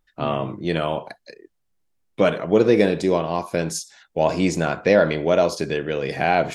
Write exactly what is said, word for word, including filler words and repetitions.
Um, you know, but what are they going to do on offense while he's not there? I mean, what else did they really have